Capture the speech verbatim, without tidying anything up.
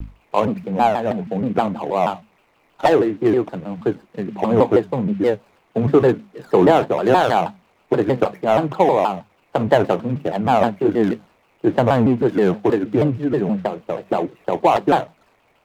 保你平安，让你红运当头啊。还有一些有可能会朋友会送一些红色的手链、脚链啊，或者是小皮扣啊，上面带个小铜钱呐、啊，就是就相当于就是或者是编织那种小小小小挂件。